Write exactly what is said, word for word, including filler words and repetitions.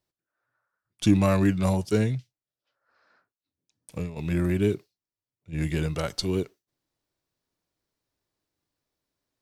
Do you mind reading the whole thing? Or you want me to read it? You're getting back to it?